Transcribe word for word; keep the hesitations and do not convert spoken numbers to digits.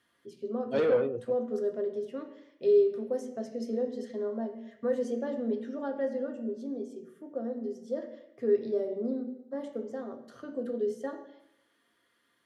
Excuse-moi, Oui, pourquoi oui, toi, on me poserait pas la question? Et pourquoi c'est parce que c'est l'homme, ce serait normal? Moi, je sais pas, je me mets toujours à la place de l'autre, je me dis, mais c'est fou quand même de se dire qu'il y a une image comme ça, un truc autour de ça